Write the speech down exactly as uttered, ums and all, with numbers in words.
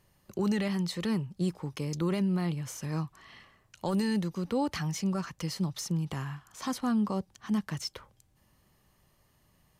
오늘의 한 줄은 이 곡의 노랫말이었어요. 어느 누구도 당신과 같을 순 없습니다. 사소한 것 하나까지도.